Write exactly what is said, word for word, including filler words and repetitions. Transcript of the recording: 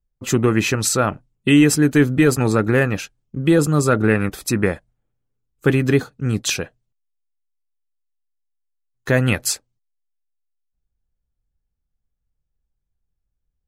чудовищем сам, и если ты в бездну заглянешь, бездна заглянет в тебя. Фридрих Ницше. Конец.